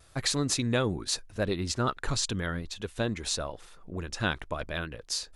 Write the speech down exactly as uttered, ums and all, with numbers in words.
Excellency knows that it is not customary to defend yourself when attacked by bandits.